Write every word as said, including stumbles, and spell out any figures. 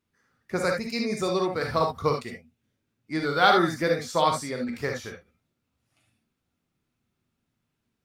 because I think he needs a little bit of help cooking. Either that or he's getting saucy in the kitchen.